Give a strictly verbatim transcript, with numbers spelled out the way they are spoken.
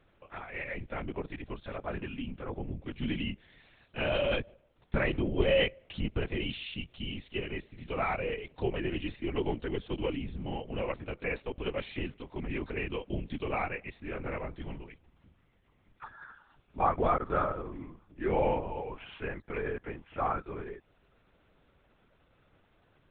eh, entrambi corsi forse alla pari dell'Inter o comunque giù di lì. Eh, tra i due chi preferisci, chi schiereresti titolare e come deve gestirlo Conte questo dualismo, una partita a testa, oppure va scelto, come io credo, un titolare e si deve andare avanti con lui? Ma guarda, io ho sempre pensato e